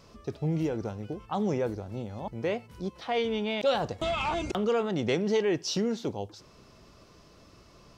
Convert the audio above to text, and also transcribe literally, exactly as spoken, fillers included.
제 동기 이야기도 아니고 아무 이야기도 아니에요. 근데 이 타이밍에 껴야 돼. 안 그러면 이 냄새를 지울 수가 없어.